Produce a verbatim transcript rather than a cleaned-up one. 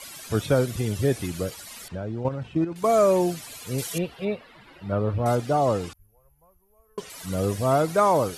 for seventeen fifty, but now you want to shoot a bow, eh, eh, eh. Another five dollars. Another five dollars.